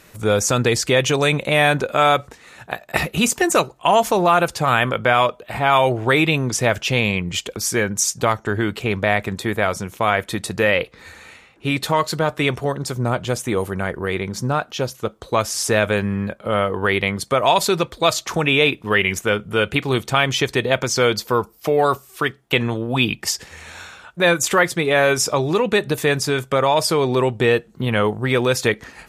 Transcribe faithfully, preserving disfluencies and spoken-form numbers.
the Sunday scheduling, and uh, he spends an awful lot of time about how ratings have changed since Doctor Who came back in two thousand five to today. He talks about the importance of not just the overnight ratings, not just the plus seven uh, ratings, but also the plus twenty-eight ratings, the, the people who've time-shifted episodes for four freaking weeks. That strikes me as a little bit defensive, but also a little bit, you know, realistic.